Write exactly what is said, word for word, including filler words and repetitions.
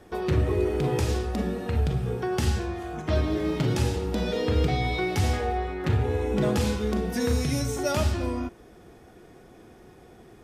Don't give it to yourself.